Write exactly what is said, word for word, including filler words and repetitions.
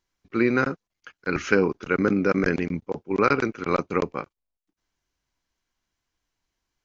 disciplina el féu tremendament impopular entre la tropa.